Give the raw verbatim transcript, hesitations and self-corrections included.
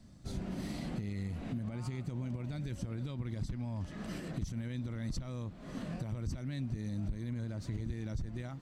Eh, me parece que esto es muy importante, sobre todo porque hacemos, es un evento organizado transversalmente entre gremios de la C G T y de la C T A.